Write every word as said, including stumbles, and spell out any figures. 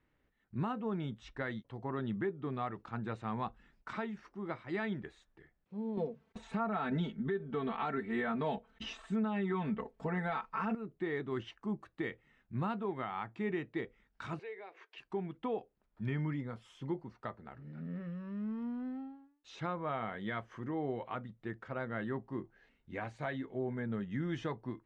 窓に近いところにベッドのある患者さんは回復が早いんですって。さらにベッドのある部屋の室内温度、これがある程度低くて窓が開けれて風が吹き込むと眠りがすごく深くなるんだって。うーん、シャワーや風呂を浴びてからがよく、野菜多めの夕食、